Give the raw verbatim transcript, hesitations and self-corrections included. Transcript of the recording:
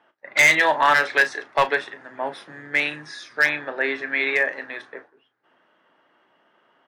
The annual honors list is published in the most mainstream Malaysian media and newspapers.